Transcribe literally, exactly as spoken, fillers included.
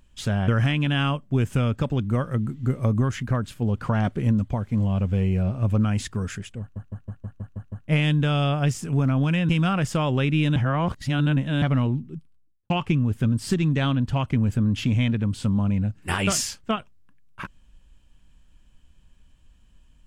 sad. They're hanging out with a couple of gar- uh, grocery carts full of crap in the parking lot of a uh, of a nice grocery store. And uh, I, when I went in, came out, I saw a lady in a hair having a talking with them and sitting down and talking with them, and she handed him some money. And I nice. Thought, thought